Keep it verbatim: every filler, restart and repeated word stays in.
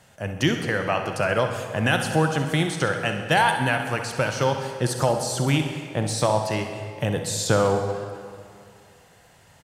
and do care about the title, and that's Fortune Feimster. And that Netflix special is called Sweet and Salty, and it's so